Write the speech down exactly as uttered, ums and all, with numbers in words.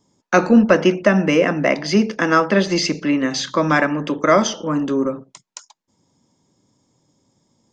Ha competit també amb èxit en altres disciplines, com ara motocròs o enduro.